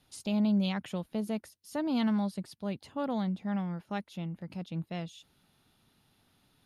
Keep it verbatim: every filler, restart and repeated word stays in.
Standing the actual physics, some animals exploit total internal reflection for catching fish.